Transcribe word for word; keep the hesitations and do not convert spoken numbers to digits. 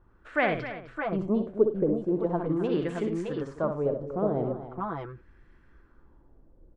Fred. Fred. These neat footprints seem to have been made since the discovery of the crime. crime.